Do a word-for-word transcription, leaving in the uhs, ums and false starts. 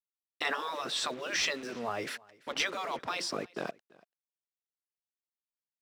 and all the solutions in life, would you go to a place like that?